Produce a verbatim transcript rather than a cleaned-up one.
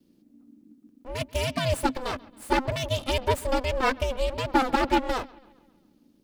में केह् करी सकनां? सभनें गी एह् दस्सने दे मौके गी बी बलगा करनां